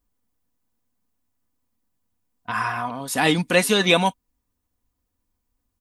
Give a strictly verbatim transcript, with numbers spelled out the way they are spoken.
Ah, o sea, hay un precio, digamos,